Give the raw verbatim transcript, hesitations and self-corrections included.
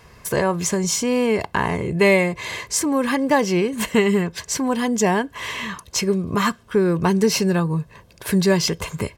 어요, 미선 씨. 아, 네. 스물한 가지, 스물한 잔. 지금 막 그 만드시느라고 분주하실 텐데.